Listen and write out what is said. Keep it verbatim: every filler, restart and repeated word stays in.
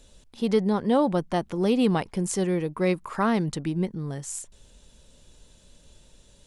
He did not know but that the lady might consider it a grave crime to be mittenless.